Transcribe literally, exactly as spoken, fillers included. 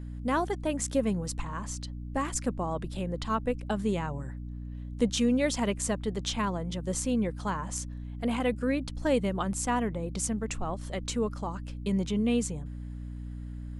Now that Thanksgiving was past, basketball became the topic of the hour. The juniors had accepted the challenge of the senior class and had agreed to play them on Saturday, December twelfth at two o'clock in the gymnasium.